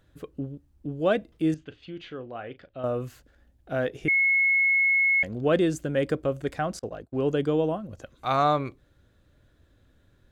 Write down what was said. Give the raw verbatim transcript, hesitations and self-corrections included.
What is the future like of uh, his? What is the makeup of the council like? Will they go along with him? Um,